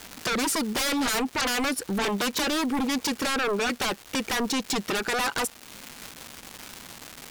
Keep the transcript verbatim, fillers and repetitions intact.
तरी सुद्धा ल्हानपणानच वणटीचेरूय भुरगीं चित्रां रंगयतात ती तांची चित्रकला